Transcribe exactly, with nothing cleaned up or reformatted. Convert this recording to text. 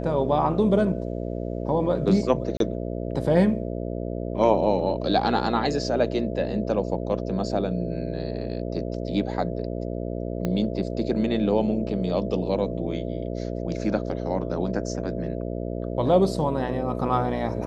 وبقى عندهم براند. هو ما- دي بالظبط كده. انت فاهم. اه اه اه لا، انا انا عايز اسالك، انت انت لو فكرت مثلا آه، ت- ت- تجيب حد، مين تفتكر مين اللي هو ممكن يقضي الغرض وي... ويفيدك في الحوار ده وانت تستفاد منه؟ والله بص، هو انا يعني انا كان يعني